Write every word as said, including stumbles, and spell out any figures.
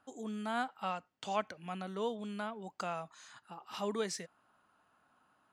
ఉన్న ఆహ్, థాట్ మనలో ఉన్న ఒక ఆహ్, హౌ డు ఐ సే